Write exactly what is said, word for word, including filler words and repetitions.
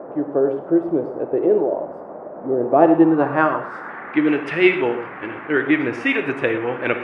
Your first Christmas at the in-laws. You were invited into the house, given a table, and, or given a seat at the table, and a